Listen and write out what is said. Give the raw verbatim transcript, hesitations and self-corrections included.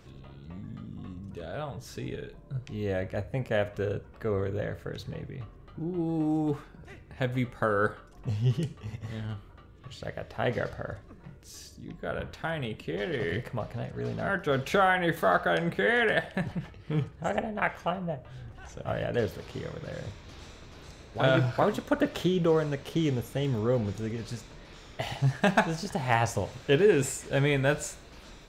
I don't see it. Yeah, I think I have to go over there first, maybe. Ooh, heavy purr. Yeah. It's like a tiger purr. It's, you got a tiny kitty. Okay, come on, can I really not? That's a tiny fucking kitty. How can I not climb that? So, oh yeah, there's the key over there. Why, uh, would you, why would you put the key door and the key in the same room? It's just, it's just a hassle. It is. I mean, that's